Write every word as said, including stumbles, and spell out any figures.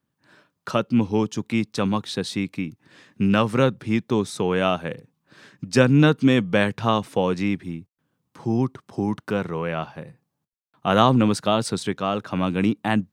खत्म हो चुकी चमक शशि की, नवरत भी तो सोया है। जन्नत में बैठा फौजी भी फूट फूट कर रोया है। आदाब, नमस्कार, सत श्री अकाल, खमा गणी एंड